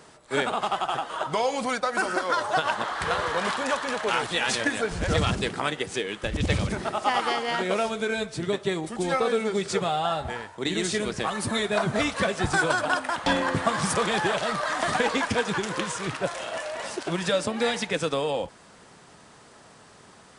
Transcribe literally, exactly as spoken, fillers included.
왜? 너무 손이 땀이 나서요. 너무 끈적끈적거려요. 아니, 아니요. 아니요. 안 돼요. 가만히 계세요. 일단, 일단 가만히 계세요. 자, 자, 자. 여러분들은 즐겁게 웃고 떠들고 있지만, 네. 우리 이루 씨는 방송에 대한 회의까지 지금, 방송에 대한 회의까지 들고 있습니다. 우리 저 송대관 씨께서도